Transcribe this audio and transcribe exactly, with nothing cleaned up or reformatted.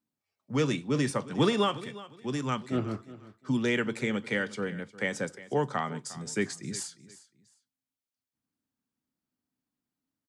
Willie, Willie something, Willie Lumpkin, Willie Lumpkin, mm-hmm. who later became a character in the Fantastic Four comics in the sixties.